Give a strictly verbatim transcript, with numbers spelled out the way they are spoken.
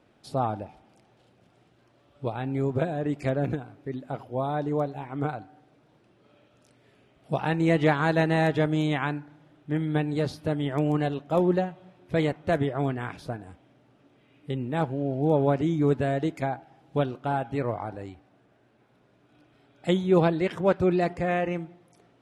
صالح، وأن يبارك لنا في الأقوال والأعمال، وأن يجعلنا جميعا ممن يستمعون القول فيتبعون أحسنه، إنه هو ولي ذلك والقادر عليه. أيها الإخوة الأكارم،